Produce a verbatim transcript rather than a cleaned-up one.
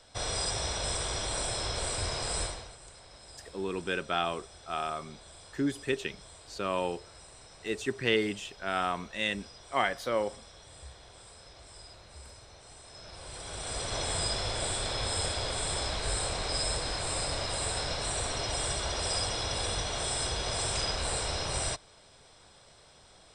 A little bit about um, Koo's pitching. So it's your page. Um, and all right, so